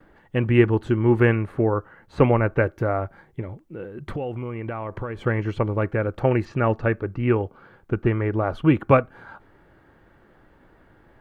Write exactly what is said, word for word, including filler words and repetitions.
and be able to move in for someone at that, uh, you know, twelve million dollars price range or something like that, a Tony Snell type of deal that they made last week. But